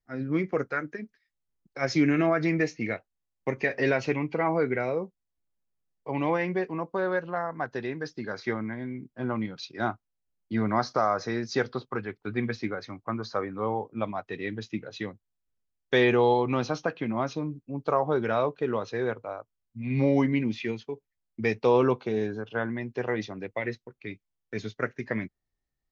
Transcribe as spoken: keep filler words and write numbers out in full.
es muy importante, así uno no vaya a investigar, porque el hacer un trabajo de grado, uno ve, inve- uno puede ver la materia de investigación en, en la universidad y uno hasta hace ciertos proyectos de investigación cuando está viendo la materia de investigación, pero no es hasta que uno hace un, un trabajo de grado que lo hace de verdad muy minucioso, ve todo lo que es realmente revisión de pares, porque eso es prácticamente.